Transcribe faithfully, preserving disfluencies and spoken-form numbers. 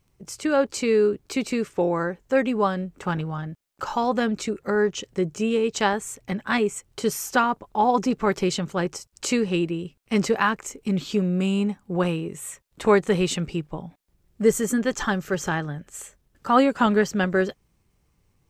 It's two oh two, two two four, three one two one. Call them to urge the D H S and ICE to stop all deportation flights to Haiti and to act in humane ways towards the Haitian people. This isn't the time for silence. Call your Congress members